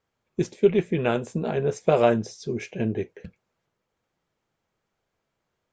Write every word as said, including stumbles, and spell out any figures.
ist für die Finanzen eines Vereins zuständig.